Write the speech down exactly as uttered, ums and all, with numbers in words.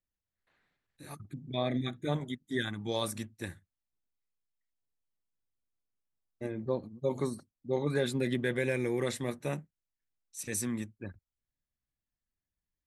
Artık bağırmaktan gitti yani. Boğaz gitti. Yani dokuz dokuz yaşındaki bebelerle uğraşmaktan sesim gitti.